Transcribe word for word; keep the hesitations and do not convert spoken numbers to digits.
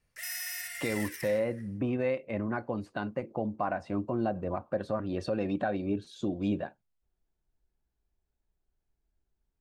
Que usted vive en una constante comparación con las demás personas y eso le evita vivir su vida.